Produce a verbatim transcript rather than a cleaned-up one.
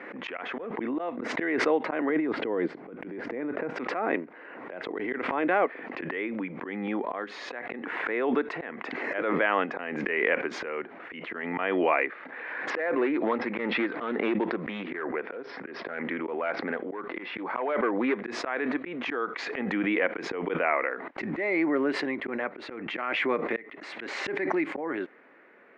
Joshua, we love mysterious old-time radio stories, but do they stand the test of time? That's what we're here to find out. Today we bring you our second failed attempt at a Valentine's Day episode featuring my wife. Sadly, once again, she is unable to be here with us, this time due to a last-minute work issue. However, we have decided to be jerks and do the episode without her. Today we're listening to an episode Joshua picked specifically for his